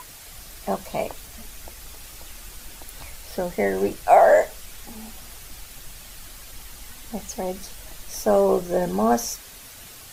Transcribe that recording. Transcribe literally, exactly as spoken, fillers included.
Okay. So here we are. That's right. So the most